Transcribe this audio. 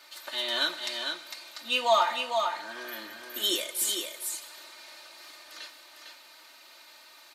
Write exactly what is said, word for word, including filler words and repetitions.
Am. Am. You are. You are. Mm. Is. Is.